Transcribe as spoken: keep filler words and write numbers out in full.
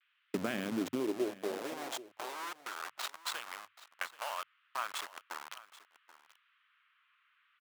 The band is notable for singing and odd time signatures.